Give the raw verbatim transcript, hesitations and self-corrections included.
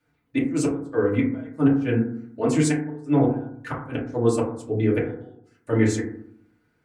These results are reviewed by a clinician. Once your sample is in the lab, confidential results will be available from your serum.